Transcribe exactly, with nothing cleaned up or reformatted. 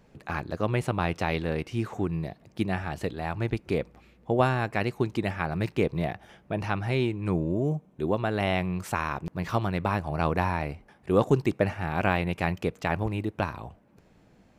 อัดแล้วก็ไม่สบายใจเลยที่คุณเนี่ยกินอาหารเสร็จแล้วไม่ไปเก็บเพราะว่าการที่คุณกินอาหารแล้วไม่เก็บเนี่ยมันทำให้หนูหรือว่าแมลงสาบมันเข้ามาในบ้านของเราได้หรือว่าคุณติดปัญหาอะไรในการเก็บจานพวกนี้หรือเปล่า